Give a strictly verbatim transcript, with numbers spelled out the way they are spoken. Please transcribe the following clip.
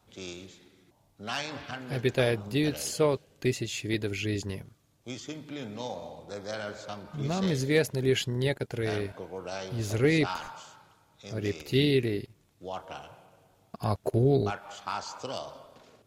обитает девятьсот тысяч видов жизни. Нам известны лишь некоторые из рыб, рептилий, акул.